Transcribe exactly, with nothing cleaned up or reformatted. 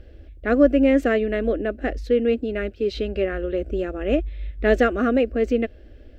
ဒါကိုသင်ခန်းစာယူနိုင်မှုနှစ်ဖက်ဆွေးနွေးညှိနှိုင်းဖြေရှင်းခဲ့တာလို့လည်းသိရပါတယ်။ဒါကြောင့်မဟာမိတ်ဖွဲ့စည်း